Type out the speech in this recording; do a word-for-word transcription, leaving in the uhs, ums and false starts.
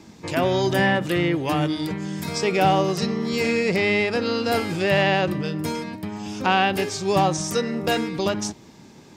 Killed everyone, seagulls in New Haven, the vermin, and it's worse than Ben Blitz.